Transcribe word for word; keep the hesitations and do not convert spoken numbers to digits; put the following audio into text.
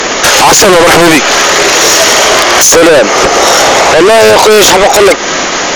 عسل يا ابو حبيبي. سلام. والله يا اخويا مش عارف اقول لك